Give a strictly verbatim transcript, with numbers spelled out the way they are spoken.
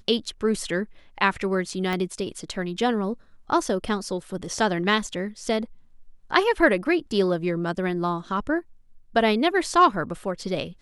H. Brewster, afterwards United States Attorney General, also counsel for the Southern Master, said, "I have heard a great deal of your mother-in-law, Hopper, but I never saw her before today.